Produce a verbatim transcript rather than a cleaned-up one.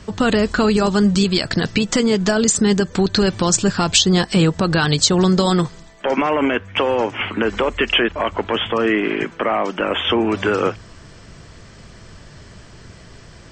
Pa rekao Jovan Divjak na pitanje da li sme da putuje posle hapšenja Ejupa Ganića u Londonu. Pomalo me to ne dotiče, ako postoji pravda, sud,